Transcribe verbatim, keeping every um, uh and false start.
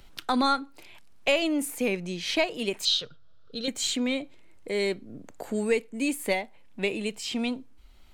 Ama en sevdiği şey iletişim. İletişimi e, kuvvetliyse ve iletişimin